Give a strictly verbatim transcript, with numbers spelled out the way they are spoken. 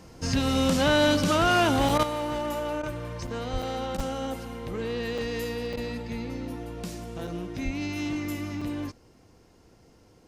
As soon as my heart stops breaking and feels